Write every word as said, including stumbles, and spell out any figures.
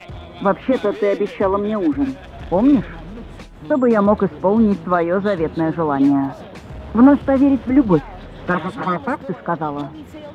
Вообще-то ты обещала мне ужин. Помнишь? Чтобы я мог исполнить свое заветное желание. Вновь поверить в любовь. Даже как ты сказала.